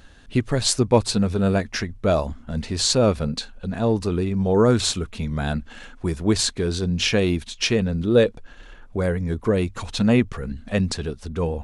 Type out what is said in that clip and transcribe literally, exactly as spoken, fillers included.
He pressed the button of an electric bell, and his servant, an elderly, morose-looking man, with whiskers and shaved chin and lip, wearing a grey cotton apron, entered at the door.